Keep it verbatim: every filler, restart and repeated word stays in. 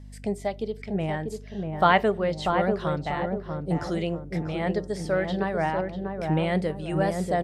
consecutive commands, five of which were in combat, including command of the surge in Iraq, command of U S